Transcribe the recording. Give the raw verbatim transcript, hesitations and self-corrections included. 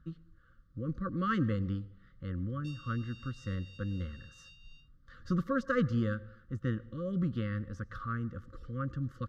one part mind-bendy, and one hundred percent bananas. So the first idea is that it all began as a kind of quantum fluctuation.